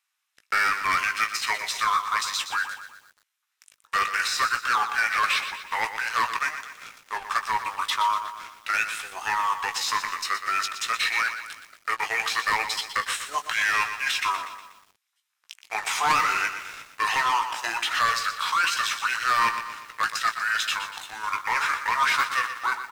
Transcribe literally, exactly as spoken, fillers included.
And uh, you didn't tell us during press this week that a second P R P injection would not be happening. That would cut down the return date four hundred, about seven to ten days potentially. And the Hawks announced at four p m Eastern on Friday that Hunter, quote, has increased his rehab activities to include unrestricted